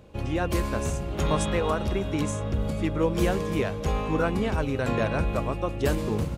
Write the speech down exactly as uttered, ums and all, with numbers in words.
diabetes, osteoartritis, fibromialgia, kurangnya aliran darah ke otot jantung,